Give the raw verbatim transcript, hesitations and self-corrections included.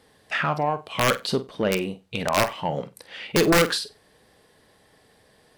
have our part to play in our home. It works